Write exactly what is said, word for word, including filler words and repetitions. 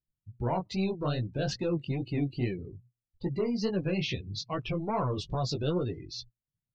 Brought to you by Invesco Q Q Q. Today's innovations are tomorrow's possibilities.